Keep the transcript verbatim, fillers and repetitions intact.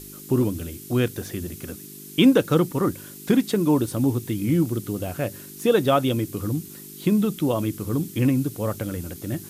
புருவங்களை உயர்த்த செய்திருக்கிறது. இந்த கருப்பொருள் திருச்செங்கோடு சமூகத்தை இழிவுபடுத்துவதாக சில ஜாதி அமைப்புகளும் இந்துத்துவ அமைப்புகளும் இணைந்து போராட்டங்களை நடத்தின.